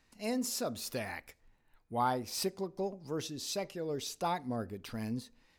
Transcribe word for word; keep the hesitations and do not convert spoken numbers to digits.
and Substack. Why cyclical versus secular stock market trends